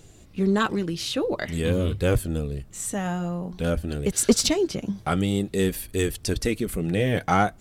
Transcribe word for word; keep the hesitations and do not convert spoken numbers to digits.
you're not really sure. Yeah, mm-hmm. definitely. So definitely, it's it's changing. I mean, if if to take it from there, I